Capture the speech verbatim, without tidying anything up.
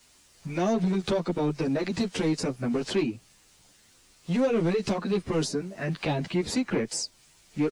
Now we will talk about the negative traits of number three. You are a very talkative person and can't keep secrets. You're